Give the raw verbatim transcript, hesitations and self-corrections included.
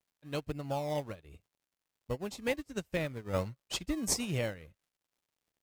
and opened them all already. But when she made it to the family room, she didn't see Harry.